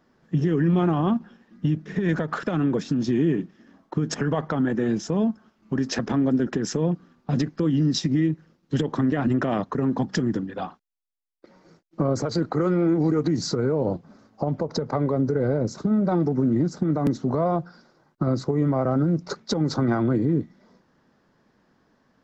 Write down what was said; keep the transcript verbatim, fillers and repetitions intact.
이게 얼마나 이 폐해가 크다는 것인지 그 절박감에 대해서 우리 재판관들께서 아직도 인식이 부족한 게 아닌가 그런 걱정이 듭니다. 어, 사실 그런 우려도 있어요. 헌법재판관들의 상당 부분이 상당수가 소위 말하는 특정 성향의